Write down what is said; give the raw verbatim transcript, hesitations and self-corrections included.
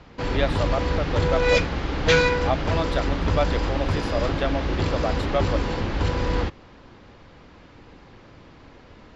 କ୍ରିୟା ସମାପ୍ତ କରିବା ପରେ ଆପଣ ଚାହୁଁଥିବା ଯେକୌଣସି ସରଞ୍ଜାମ ଗୁଡ଼ିକ ବାଛିବା ପରେ